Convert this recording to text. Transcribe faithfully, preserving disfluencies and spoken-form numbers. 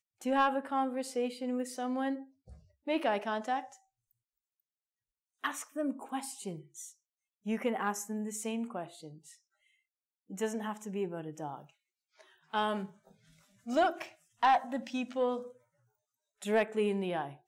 To have a conversation with someone, make eye contact. Ask them questions. You can ask them the same questions. It doesn't have to be about a dog. Um, look at the people directly in the eye.